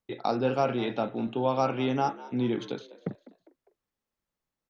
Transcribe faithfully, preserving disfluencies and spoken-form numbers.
aldergarri eta puntuagarriena nire ustez.